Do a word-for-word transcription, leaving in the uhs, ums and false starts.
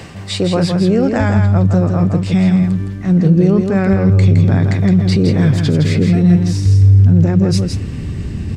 She was wheeled out of the, of the camp, and the wheelbarrow came back empty after a few minutes, and there was